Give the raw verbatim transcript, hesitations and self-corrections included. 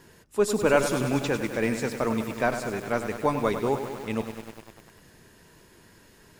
fue superar sus muchas diferencias para unificarse detrás de Juan Guaidó en